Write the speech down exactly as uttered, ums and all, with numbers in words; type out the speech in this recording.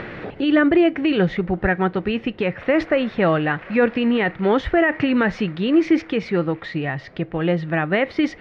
Η λαμπρή εκδήλωση που πραγματοποιήθηκε χθες τα είχε όλα. Γιορτινή ατμόσφαιρα, κλίμα συγκίνησης και αισιοδοξίας και πολλές βραβεύσεις